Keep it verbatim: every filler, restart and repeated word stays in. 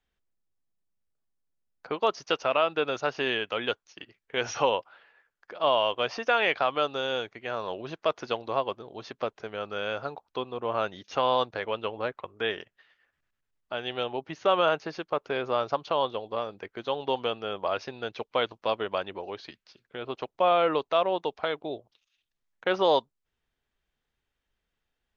그거 진짜 잘하는 데는 사실 널렸지. 그래서 어, 그 시장에 가면은 그게 한 오십 바트 정도 하거든. 오십 바트면은 한국 돈으로 한 이천백 원 정도 할 건데, 아니면 뭐 비싸면 한 칠십 바트에서 한 삼천 원 정도 하는데, 그 정도면은 맛있는 족발 덮밥을 많이 먹을 수 있지. 그래서 족발로 따로도 팔고, 그래서